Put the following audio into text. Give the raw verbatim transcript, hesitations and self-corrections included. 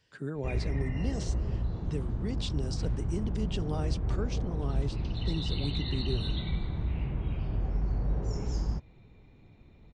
career-wise, and we miss the richness of the individualized, personalized things that we could be doing.